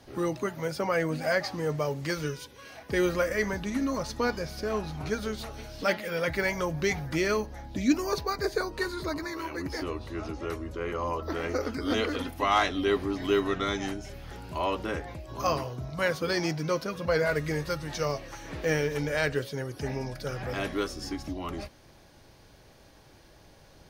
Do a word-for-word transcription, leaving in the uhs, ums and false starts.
Real quick, man, somebody was asking me about gizzards. They was like, hey, man, do you know a spot that sells gizzards like like it ain't no big deal? Do you know a spot that sells gizzards like it ain't no big we deal? We sell gizzards every day, all day. Liver, fried livers, liver and onions, all day. Oh, man, so they need to know. Tell somebody how to get in touch with y'all and, and the address and everything one more time, brother. Address is sixty-one East